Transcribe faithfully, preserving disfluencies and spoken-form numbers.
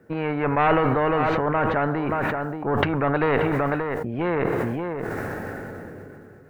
یہ مال و دولت، سونا چاندی، کوٹھی بنگلے بنگلے یہ یہ